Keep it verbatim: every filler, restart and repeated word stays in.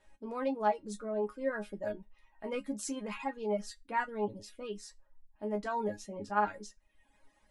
The morning light was growing clearer for them, and they could see the heaviness gathering in his face and the dullness in his eyes.